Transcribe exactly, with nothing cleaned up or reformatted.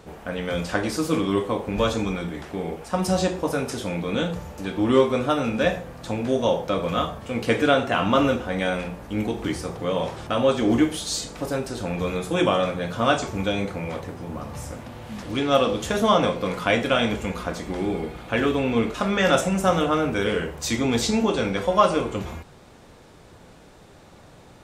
아니면 자기 스스로 노력하고 공부하신 분들도 있고 삼, 사십 퍼센트 정도는 이제 노력은 하는데 정보가 없다거나 좀 걔들한테 안 맞는 방향인 곳도 있었고요. 나머지 오, 육십 퍼센트 정도는 소위 말하는 그냥 강아지 공장인 경우가 대부분 많았어요. 우리나라도 최소한의 어떤 가이드라인을 좀 가지고 반려동물 판매나 생산을 하는 데를 지금은 신고제인데 허가제로 좀 바꾸고